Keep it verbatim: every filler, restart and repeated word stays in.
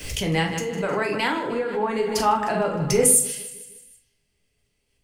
connected. But right now we are going to talk about dis